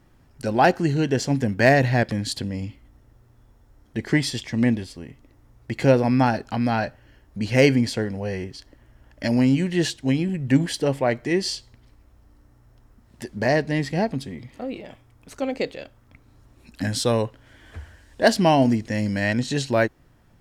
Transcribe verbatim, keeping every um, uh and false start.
the likelihood that something bad happens to me decreases tremendously because I'm not I'm not behaving certain ways. And when you just when you do stuff like this, th- bad things can happen to you. Oh yeah, it's gonna catch up. And so that's my only thing, man. It's just like